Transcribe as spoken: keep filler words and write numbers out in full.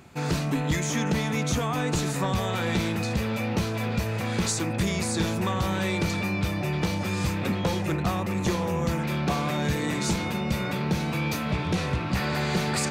But you should really try to find some peace of mind and open up your